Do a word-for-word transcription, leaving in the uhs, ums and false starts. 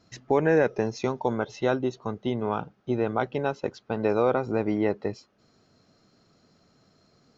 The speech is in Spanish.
Dispone de atención comercial discontinua y de máquinas expendedoras de billetes.